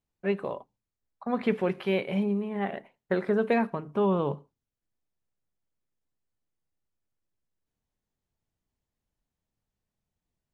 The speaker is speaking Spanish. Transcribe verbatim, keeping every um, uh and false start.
Rico. Como que porque, ey, nea, el queso pega con todo.